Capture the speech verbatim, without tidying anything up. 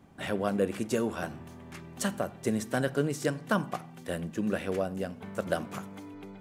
hewan dari kejauhan. Catat jenis tanda klinis yang tampak dan jumlah hewan yang terdampak.